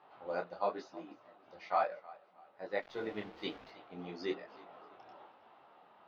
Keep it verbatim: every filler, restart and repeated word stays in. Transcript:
where the obviously the Shire has actually been picked in New Zealand.